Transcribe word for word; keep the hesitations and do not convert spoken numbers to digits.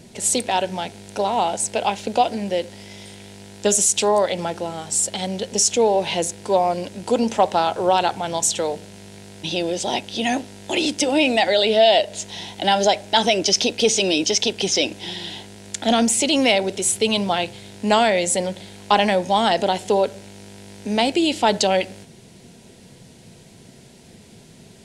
a sip out of my glass, but I'd forgotten that there was a straw in my glass, and the straw has gone good and proper right up my nostril. He was like, you know, what are you doing? That really hurts. And I was like, nothing, just keep kissing me, just keep kissing. And I'm sitting there with this thing in my nose, and I don't know why, but I thought, maybe if I don't